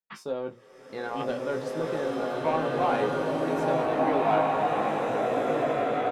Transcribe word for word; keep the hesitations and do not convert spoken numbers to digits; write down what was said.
So, you know, they're, they're just looking far and wide instead of in real life.